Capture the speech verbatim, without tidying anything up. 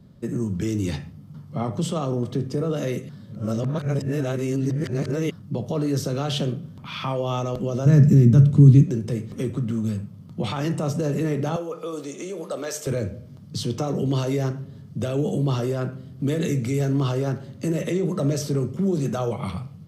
inuu beeniya waxa ku soo aruurtay tirada ay boqol iyo sagaashan xawaalo wadareed inay dadkoodii dhintay ay ku duugeen waxa intaas dheer inay dhaawacoodii iyagu dhameystireen isbitaal uma hayaan daawo uma hayaan meel ay geeyaan ma hayaan inay iyagu dhameystireen kuwoodii dhaawac ahaa